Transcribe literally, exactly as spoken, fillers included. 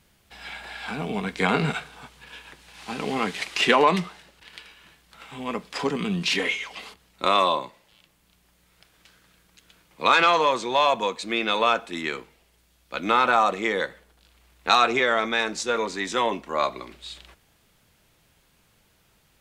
I don't want a gun. I don't want to kill him. I want to put him in jail. Oh. Well, I know those law books mean a lot to you, but not out here. Out here, a man settles his own problems.